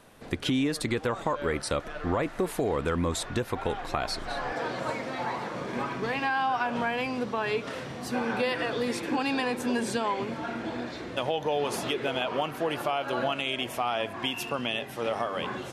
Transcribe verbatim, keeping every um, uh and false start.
The key is to get their heart rates up right before their most difficult classes. Right now, I'm riding the bike to get at least twenty minutes in the zone. The whole goal was to get them at one forty-five to one eighty-five beats per minute for their heart rate.